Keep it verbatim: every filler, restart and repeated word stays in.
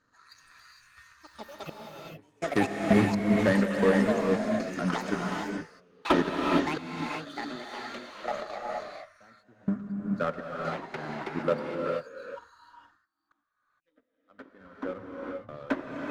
Kind of point understood. Started uh,